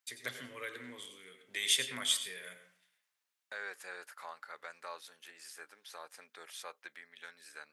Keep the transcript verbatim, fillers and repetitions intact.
Gerçekten moralim bozuluyor. Dehşet maçtı ya. Evet evet kanka, ben de az önce izledim. Zaten dört saatte bir milyon izlenmiş.